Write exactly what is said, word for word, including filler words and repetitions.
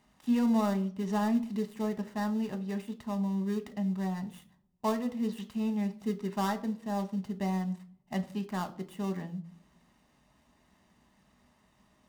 Kiyomori, desiring to destroy the family of Yoshitomo root and branch, ordered his retainers to divide themselves into bands and seek out the children.